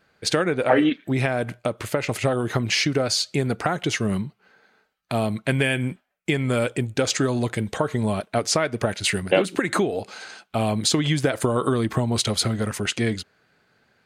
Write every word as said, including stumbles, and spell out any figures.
It started, uh, you- we had a professional photographer come shoot us in the practice room. Um, and then in the industrial looking parking lot outside the practice room. Yep. It was pretty cool. Um, so we used that for our early promo stuff. So we got our first gigs.